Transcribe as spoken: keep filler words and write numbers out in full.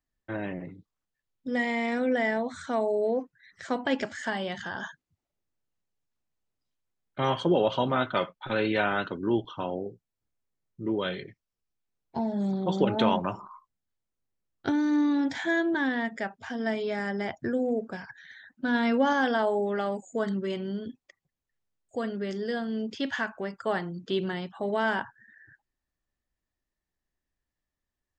ใช่แล้วแล้วเขาเขาไปกับใครอะคะก็เขาบอกว่าเขามากับภรรยากับลูกเขาด้วยอ๋ก็ควรอจองเนาะเออถ้ามากับภรรยาและลูกอะหมายว่าเราเราควรเว้นควรเว้นเรื่องที่พักไว้ก่อนดีไหมเพราะว่า